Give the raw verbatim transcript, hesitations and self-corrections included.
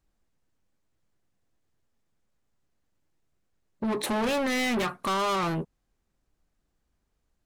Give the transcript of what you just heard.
어, 저희는 약간